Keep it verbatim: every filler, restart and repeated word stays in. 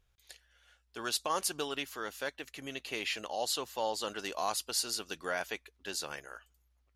The responsibility for effective communication also falls under the auspices of the graphic designer.